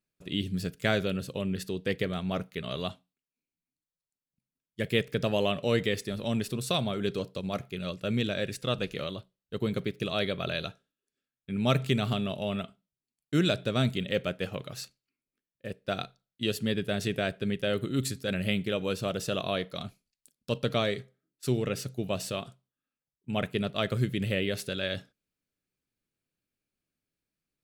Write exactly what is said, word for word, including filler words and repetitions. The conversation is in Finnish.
ihmiset käytännössä onnistuu tekemään markkinoilla ja ketkä tavallaan oikeasti on onnistunut saamaan ylituottoa markkinoilla tai millä eri strategioilla ja kuinka pitkillä aikaväleillä, niin markkinahan on yllättävänkin epätehokas. Että jos mietitään sitä, että mitä joku yksittäinen henkilö voi saada siellä aikaan, totta kai suuressa kuvassa markkinat aika hyvin heijastelee